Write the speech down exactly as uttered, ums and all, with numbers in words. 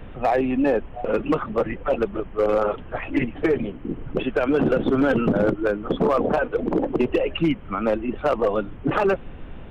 عينات المخبر يقلب بتحليل ثاني باش تعمل الاسمان الاسبوع القادم لتاكيد معناها الاصابه والحاله